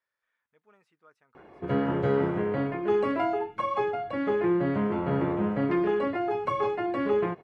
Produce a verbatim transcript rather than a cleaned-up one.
Ne pune în situația în care